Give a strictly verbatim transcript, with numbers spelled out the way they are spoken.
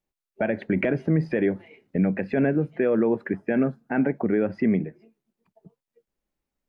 Para explicar este misterio, en ocasiones los teólogos cristianos han recurrido a símiles.